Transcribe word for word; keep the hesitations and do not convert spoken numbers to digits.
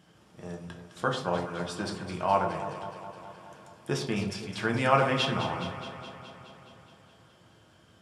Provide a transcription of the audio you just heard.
And first of all, you notice this can be automated. This means if you turn the automation on,